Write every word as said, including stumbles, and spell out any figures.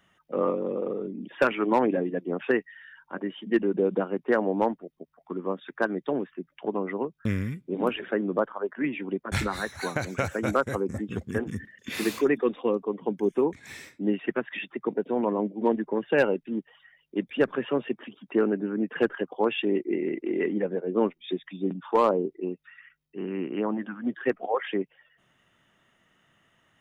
Euh, sagement, il a, il a bien fait, a décidé de, de, d'arrêter un moment pour, pour, pour que le vent se calme et tombe, c'était trop dangereux. Mmh. Et moi, j'ai failli me battre avec lui, je voulais pas qu'il m'arrête, quoi. Donc, j'ai failli me battre avec lui sur scène. Je l'ai collé contre, contre un poteau, mais c'est parce que j'étais complètement dans l'engouement du concert. Et puis, et puis après ça, on s'est plus quitté, on est devenus très, très proches et, et, et il avait raison, je me suis excusé une fois et, et, et, et on est devenus très proches et,